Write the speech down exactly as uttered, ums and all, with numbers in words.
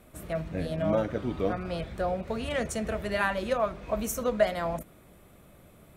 Ostia un pochino. Eh, manca tutto? Ammetto, un pochino il centro federale. Io ho vissuto bene a Ostia.